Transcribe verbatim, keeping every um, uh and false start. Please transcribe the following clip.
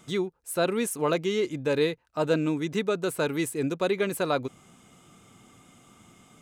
Gyu service ಒಳಗೆಯೇ ಇದ್ದರೆ, ಅದನ್ನು ವಿಧಿಬದ್ಧ service ಎಂದು ಪರಿಗಣಿಸಲಾಗುತ್ತದೆ.